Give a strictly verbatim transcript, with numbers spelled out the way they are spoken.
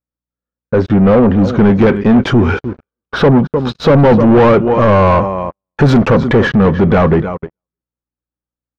as you know, and he's going to get into some some of what uh, his interpretation of the Tao Te Ching.